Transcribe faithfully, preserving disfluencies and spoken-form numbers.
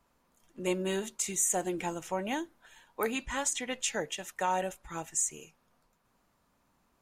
They moved to Southern California, where he pastored a church of God of Prophecy.